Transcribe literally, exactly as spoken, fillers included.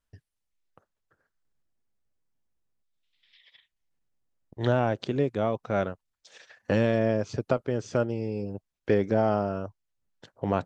Ah, que legal, cara. É, você tá pensando em pegar uma